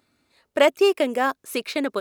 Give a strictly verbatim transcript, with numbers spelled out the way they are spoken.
ప్రత్యేకంగా శిక్షణ